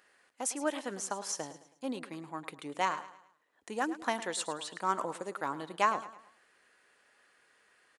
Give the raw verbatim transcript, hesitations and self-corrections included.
As he would have himself said, any greenhorn could do that. The young planter's horse had gone over the ground at a gallop.